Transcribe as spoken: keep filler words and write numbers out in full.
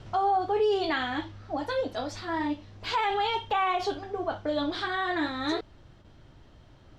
เออก็ดีนะหัวเจ้าหญิงเจ้าชายแพงไหมอะแกชุดมันดูแบบเปลืองผ้านะ